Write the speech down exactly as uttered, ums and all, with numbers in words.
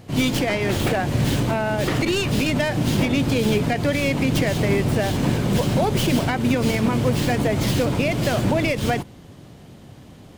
Отличаются э, три вида бюллетеней, которые печатаются. В общем объеме я могу сказать, что это более двадцати.